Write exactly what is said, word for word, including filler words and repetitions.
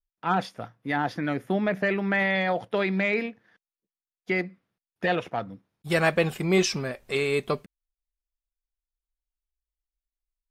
Άστα. Για να συνεννοηθούμε θέλουμε οκτώ email και τέλος πάντων. Για να επενθυμίσουμε, το